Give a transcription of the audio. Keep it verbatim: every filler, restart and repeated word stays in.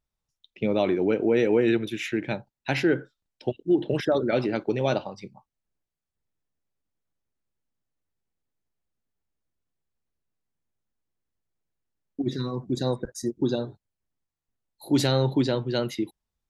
挺有道理的。我也我也我也这么去试试看，还是同步同时要了解一下国内外的行情嘛。互相互相分析，互相互相互相互相提。